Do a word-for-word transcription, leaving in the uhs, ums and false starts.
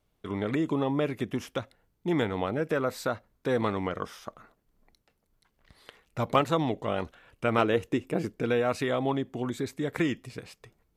ja liikunnan merkitystä nimenomaan etelässä teemanumerossaan. Tapansa mukaan tämä lehti käsittelee asiaa monipuolisesti ja kriittisesti.